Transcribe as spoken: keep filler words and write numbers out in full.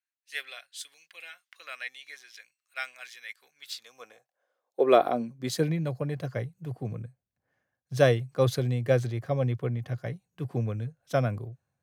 जेब्ला सुबुंफोरा फोलानायनि गेजेरजों रां आर्जिनायखौ मिथिनो मोनो, अब्ला आं बिसोरनि नखरनि थाखाय दुखु मोनो, जाय गावसोरनि गाज्रि खामानिफोरनि थाखाय दुखु मोनो जानांगौ।